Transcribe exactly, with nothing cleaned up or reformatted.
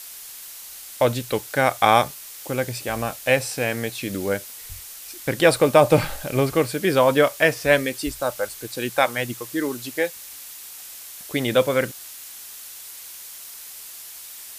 oggi tocca a quella che si chiama S M C due. Per chi ha ascoltato lo scorso episodio, S M C sta per specialità medico-chirurgiche, quindi dopo aver